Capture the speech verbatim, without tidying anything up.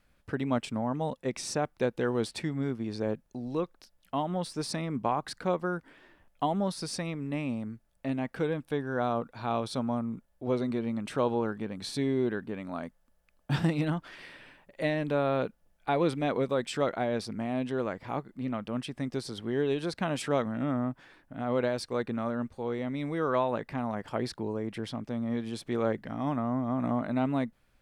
pretty much normal, except that there was two movies that looked almost the same box cover, almost the same name, and I couldn't figure out how someone wasn't getting in trouble or getting sued or getting like, you know, and uh, I was met with like shrug. I asked the manager, like, how, you know, don't you think this is weird? They just kind of shrugged. I, I would ask like another employee. I mean, we were all like kind of like high school age or something. It would just be like, I don't know, I don't know. And I'm like,